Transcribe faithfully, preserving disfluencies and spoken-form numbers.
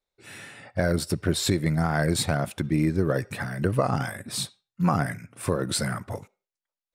as the perceiving eyes have to be the right kind of eyes. Mine, for example.